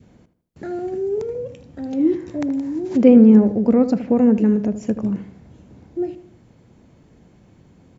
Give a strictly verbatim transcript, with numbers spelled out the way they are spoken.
daniel угроза форма для мотоцикла